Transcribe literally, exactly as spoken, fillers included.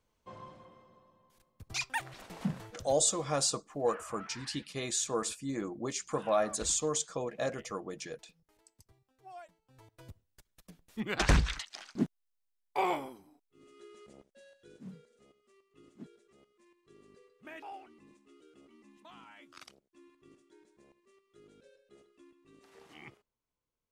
It also has support for G T K Source View, which provides a source code editor widget. What? Oh. Man. Oh. My.